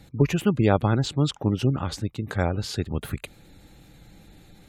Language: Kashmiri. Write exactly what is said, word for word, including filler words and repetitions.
بہٕ چھس نہٕ بیابانس منٛز کُنٕ زوٚن آسنہٕ کس خیالس سۭتۍ متفق ۔